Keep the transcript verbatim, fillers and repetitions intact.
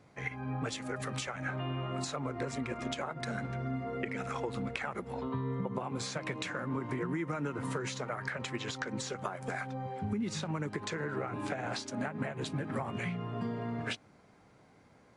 Much of it from China. When someone doesn't get the job done, you gotta hold them accountable. Obama's second term would be a rerun of the first, and our country just couldn't survive that. We need someone who could turn it around fast, and that man is Mitt Romney.